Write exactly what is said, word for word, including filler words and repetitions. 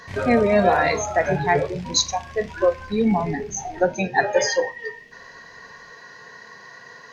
He realized that he had been distracted for a few moments, looking at the sword.